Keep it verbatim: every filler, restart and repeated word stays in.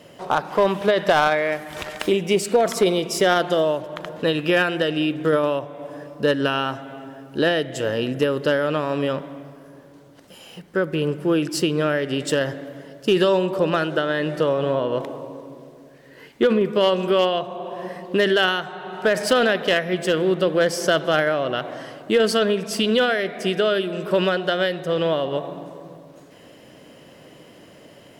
a completare il discorso iniziato nel grande libro della legge, il Deuteronomio, proprio in cui il Signore dice: ti do un comandamento nuovo. Io mi pongo nella persona che ha ricevuto questa parola. Io sono il Signore e ti do un comandamento nuovo.